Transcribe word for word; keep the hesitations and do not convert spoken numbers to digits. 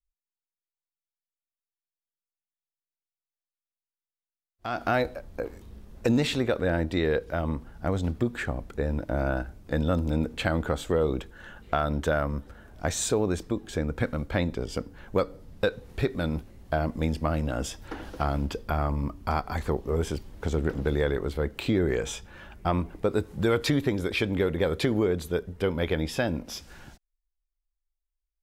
I, I initially got the idea, um, I was in a bookshop in, uh, in London, in Charing Cross Road, and um, I saw this book saying the Pitman Painters. Well, uh, Pitman uh, means miners, and um, I, I thought, well, this is because I'd written Billy Elliot, was very curious. Um, but the, there are two things that shouldn't go together, two words that don't make any sense.